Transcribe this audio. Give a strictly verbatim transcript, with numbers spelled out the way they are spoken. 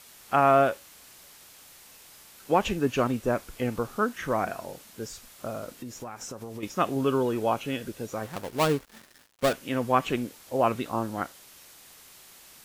Uh, watching the Johnny Depp Amber Heard trial this uh, these last several weeks, not literally watching it because I have a life, but, you know, watching a lot of the on